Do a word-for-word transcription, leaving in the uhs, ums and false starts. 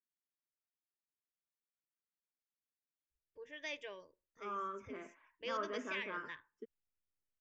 不是那种很很，OK，没有那么吓人呐、